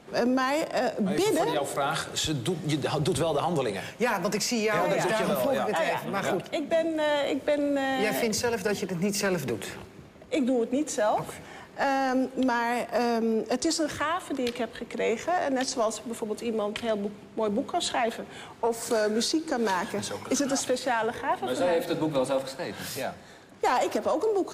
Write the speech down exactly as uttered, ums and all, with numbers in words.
Uh, maar uh, bidden... Voor jouw vraag, ze doet, je doet wel de handelingen. Ja, want ik zie jou, ja, dat ja, ja. volg ik het even. Ja, ja. Maar goed. Ik ben... Uh, ik ben uh... Jij vindt zelf dat je het niet zelf doet? Ik doe het niet zelf. Okay. Um, maar um, het is een gave die ik heb gekregen. En net zoals bijvoorbeeld iemand een heel boek, mooi boek kan schrijven... of uh, muziek kan maken, is, is het een speciale gave. Maar zij heeft het boek wel zelf geschreven, ja. Ja, ik heb ook een boek